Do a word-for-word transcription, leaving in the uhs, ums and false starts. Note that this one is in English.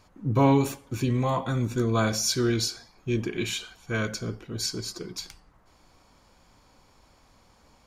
Both the more and the less serious Yiddish theatre persisted.